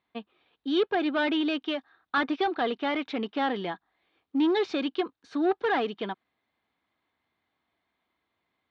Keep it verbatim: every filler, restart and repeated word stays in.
ഈ പരിപാടിയിലേക്ക് അധികം കളിക്കാരെ ക്ഷണിക്കാറില്ല. നിങ്ങൾ ശരിക്കും സൂപ്പർ ആയിരിക്കണം.